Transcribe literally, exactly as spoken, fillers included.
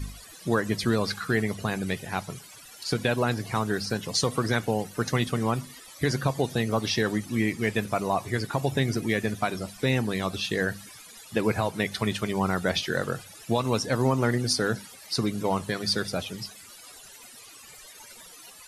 where it gets real is creating a plan to make it happen. So deadlines and calendar are essential. So for example, for twenty twenty-one, here's a couple of things I'll just share. We, we, we identified a lot, but here's a couple of things that we identified as a family I'll just share that would help make twenty twenty-one our best year ever. One was everyone learning to surf so we can go on family surf sessions.